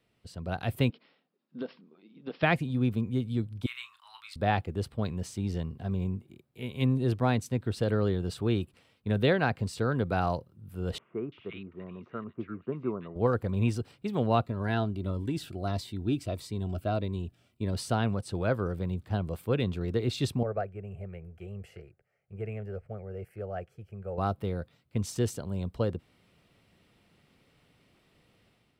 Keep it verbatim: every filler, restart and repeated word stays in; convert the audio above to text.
But I think the the fact that you even you're getting all these back at this point in the season, I mean, in, as Brian Snitker said earlier this week, you know, they're not concerned about the shape that he's in in terms of he's been doing the work. I mean, he's he's been walking around, you know, at least for the last few weeks, I've seen him without any, you know, sign whatsoever of any kind of a foot injury. It's just more about getting him in game shape and getting him to the point where they feel like he can go out there consistently and play the